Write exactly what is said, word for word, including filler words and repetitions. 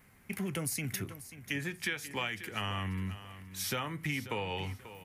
people who don't seem to. Is it just like um, some people